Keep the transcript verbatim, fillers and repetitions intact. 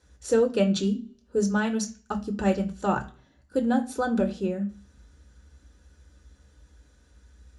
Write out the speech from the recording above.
So Genji, whose mind was occupied in thought, could not slumber here.